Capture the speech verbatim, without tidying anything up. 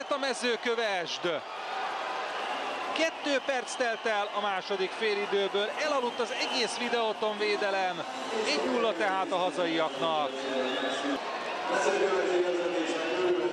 A Mezőkövesd. Kettő perc telt el a második félidőből, elaludt az egész videóton védelem, egy nulla tehát a hazaiaknak.